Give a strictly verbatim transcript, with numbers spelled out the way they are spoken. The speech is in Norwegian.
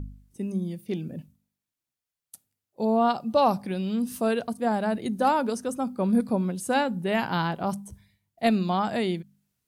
til nye filmer. Og bakgrunnen for at vi er her i dag og skal snakke om hukommelse, det er at Emma Øyvind